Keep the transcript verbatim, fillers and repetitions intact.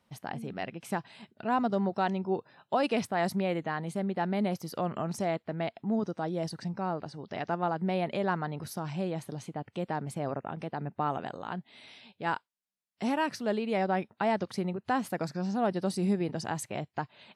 esimerkiksi. Ja Raamatun mukaan niin kuin oikeastaan, jos mietitään, niin se, mitä menestys on, on se, että me muututaan Jeesuksen kaltaisuuteen ja tavallaan, että meidän elämä niin kuin saa heijastella sitä, että ketä me seurataan, ketä me palvellaan. Ja herääkö sulle, Lidia, jotain ajatuksia niin kuin tästä, koska sä sanoit jo tosi hyvin tuossa äsken, että,